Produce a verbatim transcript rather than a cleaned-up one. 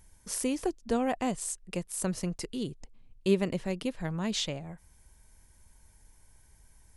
sees that Dora S gets something to eat, even if I give her my share.